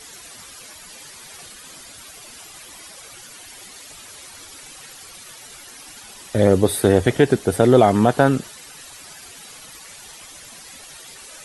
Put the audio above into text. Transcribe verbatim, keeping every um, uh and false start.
آه، بص، هي فكرة التسلل عامة